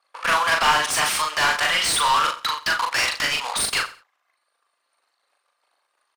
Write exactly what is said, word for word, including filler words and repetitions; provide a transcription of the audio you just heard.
Ora una balza affondata nel suolo tutta coperta di muschio.